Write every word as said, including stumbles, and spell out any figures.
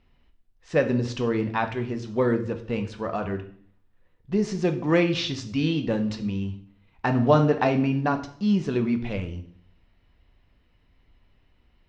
said the Nestorian after his words of thanks were uttered. "This is a gracious deed done to me, and one that I may not easily repay."